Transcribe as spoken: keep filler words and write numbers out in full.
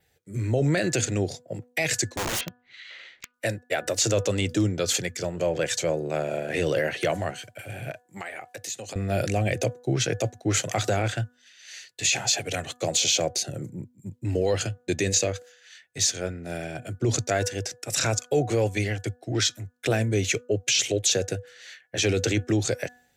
momenten genoeg om echt te koersen. En ja, dat ze dat dan niet doen, dat vind ik dan wel echt wel uh, heel erg jammer. Uh, maar ja, het is nog een uh, lange etappekoers. Een etappekoers van acht dagen. Dus ja, ze hebben daar nog kansen zat. Uh, morgen, de dinsdag, is er een, uh, een ploegentijdrit. Dat gaat ook wel weer de koers een klein beetje op slot zetten. Er zullen drie ploegen